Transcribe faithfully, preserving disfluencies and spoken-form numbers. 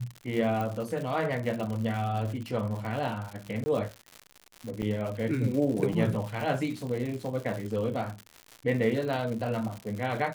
Thì, ờ, tớ sẽ nói là nhạc Nhật là một nhà thị trường nó khá là kén người. Bởi vì, ờ, cái gu Ừm, gu của người đúng Nhật rồi. nó khá là dị so với so với cả thế giới và bên đấy là người ta làm bản quyền khá là gắt.